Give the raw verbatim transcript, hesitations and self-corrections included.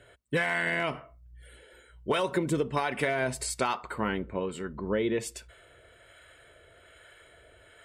Yeah. Welcome to the podcast, Stop Crying Poser, greatest